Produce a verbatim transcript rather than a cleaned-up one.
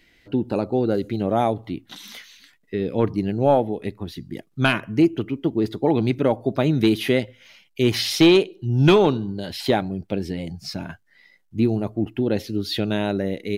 tutta la coda di Pino Rauti, eh, Ordine Nuovo e così via. Ma detto tutto questo, quello che mi preoccupa invece è se non siamo in presenza di una cultura istituzionale e